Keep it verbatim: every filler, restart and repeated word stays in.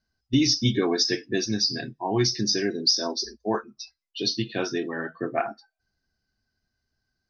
These egoistic businessmen always consider themselves important, just because they wear a cravat.